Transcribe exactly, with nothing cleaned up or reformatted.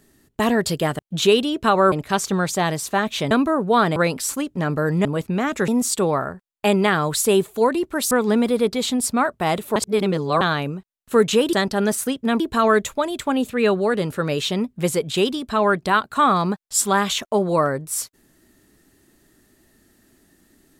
better together. J D Power and customer satisfaction number one ranks Sleep Number with mattress in store. And now save forty percent limited edition smart bed for a limited time. For J D on the Sleep Number Power twenty twenty-three award information, visit j d power dot com slash awards.